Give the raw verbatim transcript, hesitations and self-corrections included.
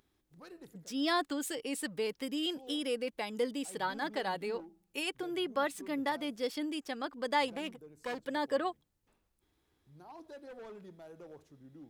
जि'यां तुस इस बेहतरीन हीरे दे पैंडल दी सराह्ना करा दे ओ, एह् तुं'दी बरसगंढा दे जशन दी चमक बधाई देग, कल्पना करो।